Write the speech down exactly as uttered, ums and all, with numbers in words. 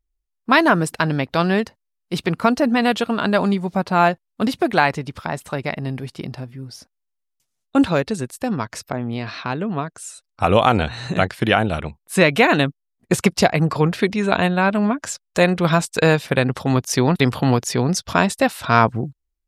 Mein Name ist Anne McDonald, ich bin Content Managerin an der Uni Wuppertal und ich begleite die PreisträgerInnen durch die Interviews. Und heute sitzt der Max bei mir. Hallo Max. Hallo Anne, danke für die Einladung. Sehr gerne. Es gibt ja einen Grund für diese Einladung, Max, denn du hast äh, für deine Promotion den Promotionspreis der FABU